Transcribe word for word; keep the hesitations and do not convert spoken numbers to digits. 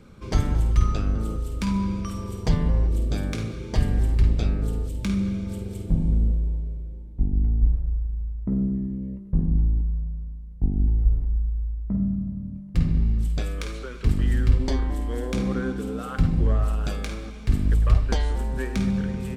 Sento più il rumore dell'acqua che batte sui vetri.